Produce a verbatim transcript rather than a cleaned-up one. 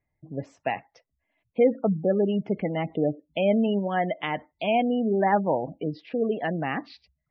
respect. His ability to connect with anyone at any level is truly unmatched.